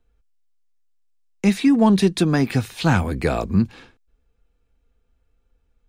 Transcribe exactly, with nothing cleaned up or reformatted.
If you wanted to make a flower garden,